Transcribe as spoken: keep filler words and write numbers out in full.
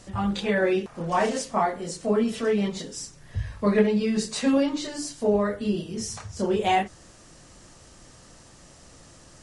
On Carrie, the widest part is forty-three inches. We're going to use two inches for ease, so we add